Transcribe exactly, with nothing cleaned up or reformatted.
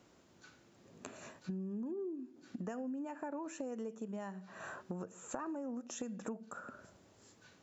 Ну, да у меня хорошая для тебя, самый лучший друг.